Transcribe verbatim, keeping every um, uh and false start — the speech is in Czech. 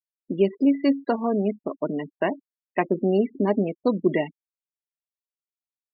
Jestli si z toho něco odnese, tak z něj snad něco bude.